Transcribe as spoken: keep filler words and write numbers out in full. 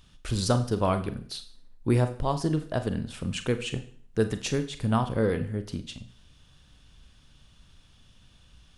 Presumptive arguments. We have positive evidence from Scripture that the Church cannot err in her teaching.